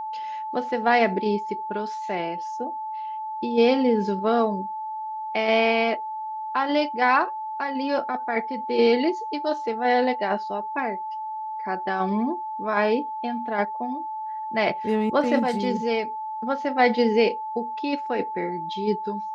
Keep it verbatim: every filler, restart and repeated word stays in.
Você vai abrir esse processo e eles vão é, alegar ali a parte deles e você vai alegar a sua parte. Cada um vai entrar com, né? Eu Você vai entendi. dizer, você vai dizer o que foi perdido,